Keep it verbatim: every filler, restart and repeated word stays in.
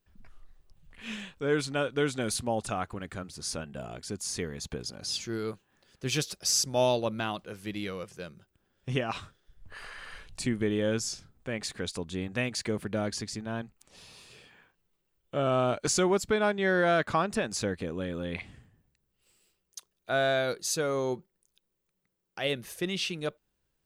There's no there's no small talk when it comes to sundogs. It's serious business. True. There's just a small amount of video of them. Yeah. Two videos. Thanks, Crystal Jean. Thanks, Go for Dog sixty-nine. Uh, so what's been on your uh, content circuit lately? Uh, so I am finishing up